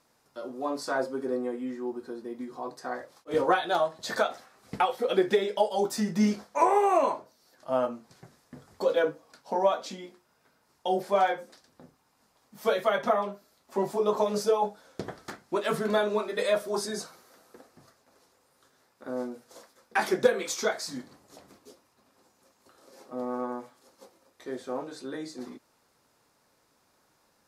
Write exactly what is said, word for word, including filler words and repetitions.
uh, one size bigger than your usual because they do hog tie. But yo, right now, check out outfit of the day, O O T D. Oh! Um, got them Huarache oh five, thirty-five pound from Foot Locker on sale. When every man wanted the Air Forces. Um, Academics tracksuit. Uh, okay, so I'm just lacing these.